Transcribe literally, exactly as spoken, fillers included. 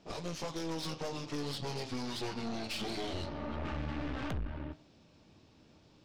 I've been fucking those and popping pills, but I feel it's like a roach.